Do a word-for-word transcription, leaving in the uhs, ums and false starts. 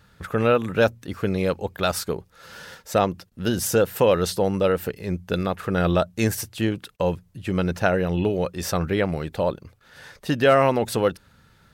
internationell rätt i Genève och Glasgow samt vice föreståndare för internationella Institute of Humanitarian Law i San Remo i Italien. Tidigare har han också varit